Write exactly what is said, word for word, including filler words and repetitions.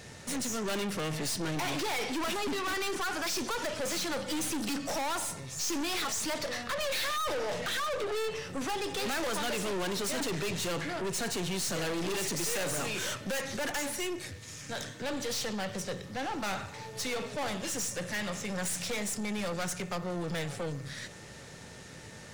Isn't even running for office, my uh, yeah, you are not even running for office. She got the position of E C because she may have slept. I mean, how? How do we relegate? Mine was not even one. It was such a big job with such a huge salary. It needed to be several. But but I think. Now, let me just share my perspective. Remember, to your point, this is the kind of thing that scares many of us capable women from